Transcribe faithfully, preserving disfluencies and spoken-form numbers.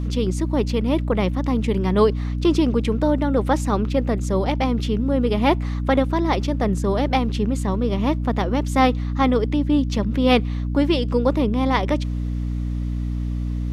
trình Sức khỏe trên hết của Đài Phát thanh Truyền hình Hà Nội. Chương trình của chúng tôi đang được phát sóng trên tần số ép em chín mươi mê ga héc và được phát lại trên tần số ép em chín mươi sáu mê ga héc và tại website hanoitv chấm vn. Quý vị cũng có thể nghe lại các